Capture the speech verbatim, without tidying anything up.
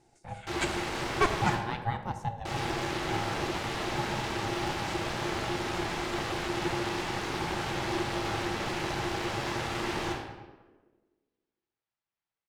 My grandpa said that.